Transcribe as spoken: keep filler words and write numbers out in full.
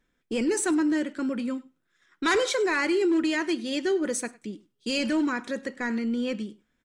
என்ன சம்பந்தம் இருக்க முடியும்? மனுஷங்க அறிய முடியாத ஏதோ ஒரு சக்தி, ஏதோ மாற்றத்துக்கான நியதி